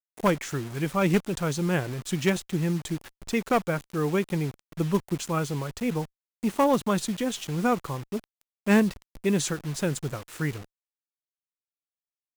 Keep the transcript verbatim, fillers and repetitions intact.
quite true that if I hypnotize a man and suggest to him to take up after awakening the book which lies on my table, he follows my suggestion without conflict, and, in a certain sense, without freedom.